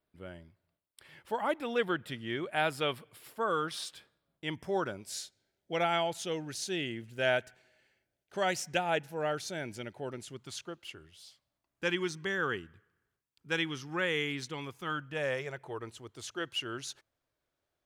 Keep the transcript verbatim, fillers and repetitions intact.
vain. For I delivered to you as of first importance what I also received, that Christ died for our sins in accordance with the Scriptures, that he was buried, that he was raised on the third day in accordance with the Scriptures,